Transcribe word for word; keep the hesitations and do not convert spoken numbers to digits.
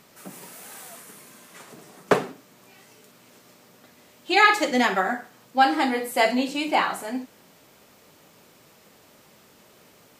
Here I took the number one hundred seventy-two thousand